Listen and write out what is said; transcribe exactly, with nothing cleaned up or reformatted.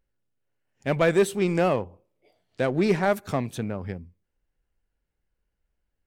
And by this we know that we have come to know him.